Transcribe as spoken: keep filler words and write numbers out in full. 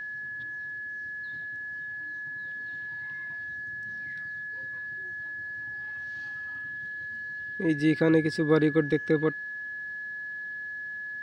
এই যে এখানে কিছু বাড়িঘর দেখতে পাচ্ছি।